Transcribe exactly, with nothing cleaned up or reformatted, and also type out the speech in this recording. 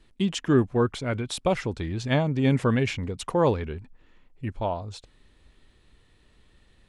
Each group works at its specialties and the information gets correlated. He paused.